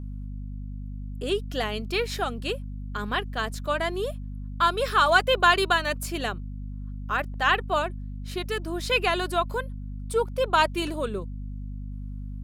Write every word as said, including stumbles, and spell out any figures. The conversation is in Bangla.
এই ক্লায়েন্টের সঙ্গে আমার কাজ করা নিয়ে আমি হাওয়াতে বাড়ি বানাচ্ছিলাম, আর তারপর সেটা ধসে গেল যখন চুক্তি বাতিল হল।